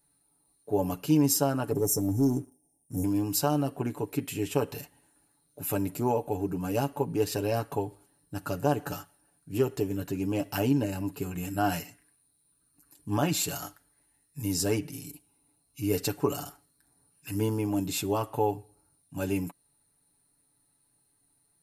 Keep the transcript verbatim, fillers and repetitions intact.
Kuwa makini sana katika sehemu hii ni muhimu sana kuliko kitu chochote. Kufanikiwa kwa huduma yako, biashara yako na kadhalika, vyote vinategemea aina ya mke uliye naye. Maisha ni zaidi ya chakula. Ni mimi mwandishi wako, Mwalimu